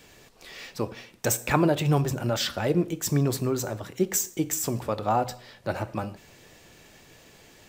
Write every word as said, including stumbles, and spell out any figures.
So, das kann man natürlich noch ein bisschen anders schreiben. X minus null ist einfach x, x zum Quadrat, dann hat man